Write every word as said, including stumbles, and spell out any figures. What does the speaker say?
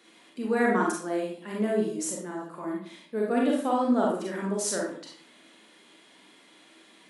"Beware, Montalais, I know you," said Malicorne. "You are going to fall in love with your humble servant."